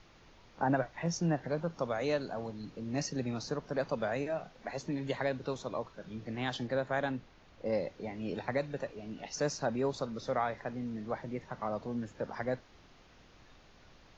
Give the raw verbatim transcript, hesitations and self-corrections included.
انا بحس ان الحاجات الطبيعيه او ال- الناس اللي بيمثلوا بطريقه طبيعيه، بحس ان دي حاجات بتوصل اكتر. يمكن هي عشان كده فعلا آه، يعني الحاجات بتا... يعني احساسها بيوصل بسرعه، يخلي ان الواحد يضحك على طول، مش بتبقى حاجات